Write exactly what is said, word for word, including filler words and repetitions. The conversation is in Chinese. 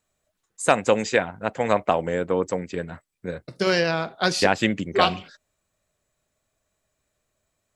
上中下，那通常倒霉的都是中间啊。对对啊，夹心饼干。